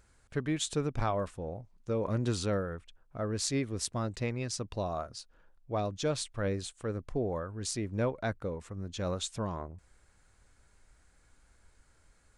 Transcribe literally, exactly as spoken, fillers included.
Tributes to the powerful, though undeserved, are received with spontaneous applause, while just praise for the poor receive no echo from the jealous throng.